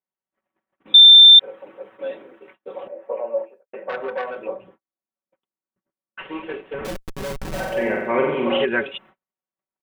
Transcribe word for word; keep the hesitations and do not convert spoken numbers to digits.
Powiedzmy, zdecydowanie tworzą się takie dwa globalne bloki. Czy jak? Ale nie musi zachcieć.